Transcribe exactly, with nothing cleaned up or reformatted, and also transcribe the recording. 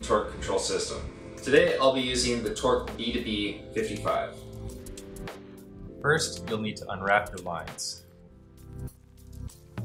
torque control system. Today I'll be using the Torque B two B fifty-five. First, you'll need to unwrap your lines.